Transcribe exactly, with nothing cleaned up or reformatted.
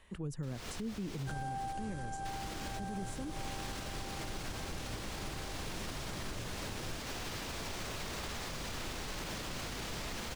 It was her activity in government affairs, but it is something.